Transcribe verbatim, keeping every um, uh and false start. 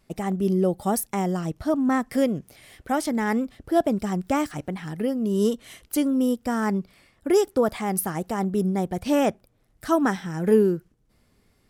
การบิน low cost airline เพิ่มมากขึ้นเพราะฉะนั้นเพื่อเป็นการแก้ไขปัญหาเรื่องนี้จึงมีการเรียกตัวแทนสายการบินในประเทศเข้ามาหารือ